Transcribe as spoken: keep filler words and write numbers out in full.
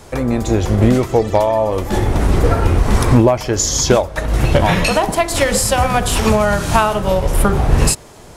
Getting into this beautiful ball of luscious silk. Well, that texture is so much more palatable for